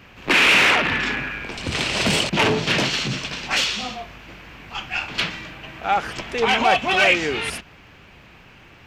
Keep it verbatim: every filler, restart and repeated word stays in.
Ах ты, мать твою!